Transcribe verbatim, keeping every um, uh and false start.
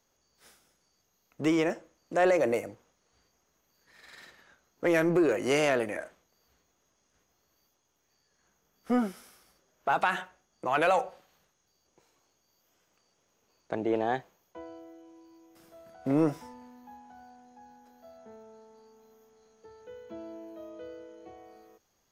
ดีนะได้เล่นกับเนมไม่งั้นเบื่อแย่เลยเนี่ยไปไปนอนได้แล้วฝันดีนะอืม